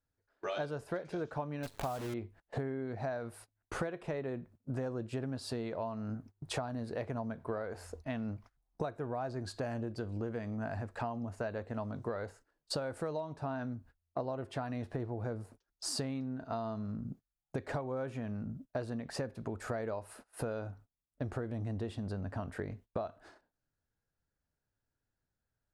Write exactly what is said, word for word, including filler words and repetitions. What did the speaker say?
right. as a threat to the Communist Party, who have predicated their legitimacy on China's economic growth and like the rising standards of living that have come with that economic growth. So for a long time, a lot of Chinese people have seen um, the coercion as an acceptable trade-off for improving conditions in the country. But